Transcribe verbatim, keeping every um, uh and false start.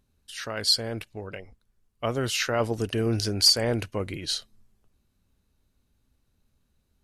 Try sandboarding. Others travel the dunes in sand buggies.